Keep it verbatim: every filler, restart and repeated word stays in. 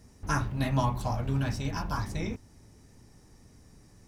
อ่ะไหนหมอขอดูหน่อยซิอ้าปากซิ